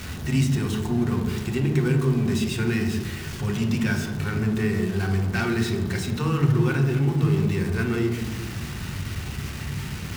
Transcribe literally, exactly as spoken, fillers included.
triste, oscuro, que tiene que ver con decisiones políticas realmente lamentables en casi todos los lugares del mundo hoy en día. Ya no hay